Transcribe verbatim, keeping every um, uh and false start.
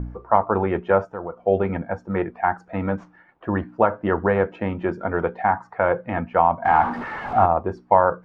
to properly adjust their withholding and estimated tax payments to reflect the array of changes under the Tax Cut and Job Act. Uh, this part